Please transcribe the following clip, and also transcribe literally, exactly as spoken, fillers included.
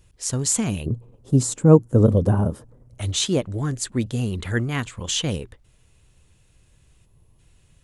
So saying, he stroked the little dove, and she at once regained her natural shape.